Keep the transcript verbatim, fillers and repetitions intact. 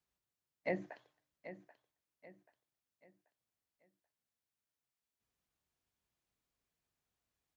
اسأل اسأل اسأل اسأل اسأل.